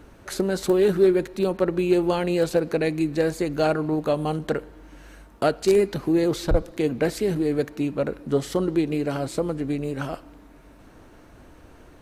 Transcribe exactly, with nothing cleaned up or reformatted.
में सोए हुए व्यक्तियों पर भी ये वाणी असर करेगी, जैसे गारुड़ का मंत्र अचेत हुए उस सर्प के डसे हुए व्यक्ति पर, जो सुन भी नहीं रहा, समझ भी नहीं रहा,